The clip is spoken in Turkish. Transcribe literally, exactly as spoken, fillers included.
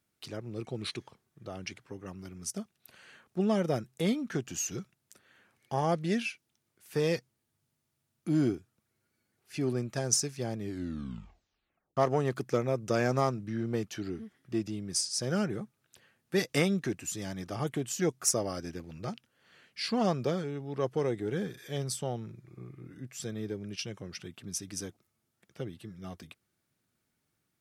Bunları konuştuk daha önceki programlarımızda. Bunlardan en kötüsü A bir F I, fuel intensive, yani karbon yakıtlarına dayanan büyüme türü dediğimiz senaryo. Ve en kötüsü, yani daha kötüsü yok kısa vadede bundan. Şu anda bu rapora göre en son üç seneyi de bunun içine koymuşlar. iki bin sekize, tabii iki bin altı